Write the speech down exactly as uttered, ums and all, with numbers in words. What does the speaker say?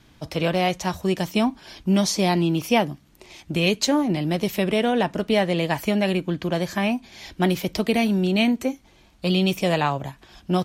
posteriores a esta adjudicación no se han iniciado. De hecho, en el mes de febrero, la propia Delegación de Agricultura de Jaén manifestó que era inminente el inicio de la obra. No